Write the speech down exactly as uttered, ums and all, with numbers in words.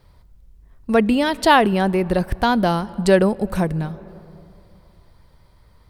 ਵੱਡੀਆਂ ਝਾੜੀਆਂ ਦੇ ਦਰੱਖਤਾਂ ਦਾ ਜੜੋਂ ਉਖੜਨਾ।